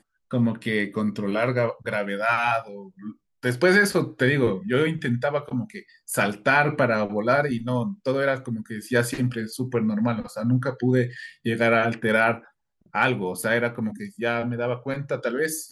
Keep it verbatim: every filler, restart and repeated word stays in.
como que controlar gra- gravedad o después de eso, te digo, yo intentaba como que saltar para volar y no, todo era como que decía siempre súper normal, o sea, nunca pude llegar a alterar algo, o sea, era como que ya me daba cuenta tal vez